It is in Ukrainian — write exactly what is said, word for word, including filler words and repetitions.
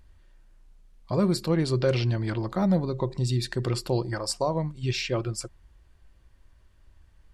Але в історії з одержанням ярлика на Великокнязівський престол Ярославом є ще один секрет.